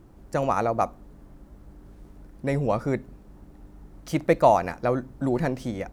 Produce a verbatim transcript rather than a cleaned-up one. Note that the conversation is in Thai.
จังหวะเราแบบในหัวคือคิดไปก่อนอะแล้วรู้ทันทีอะ